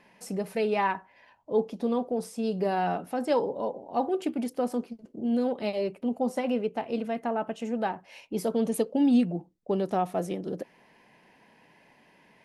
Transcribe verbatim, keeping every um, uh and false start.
consiga frear ou que tu não consiga fazer algum tipo de situação que, não, é, que tu não consegue evitar, ele vai estar lá para te ajudar. Isso aconteceu comigo quando eu estava fazendo.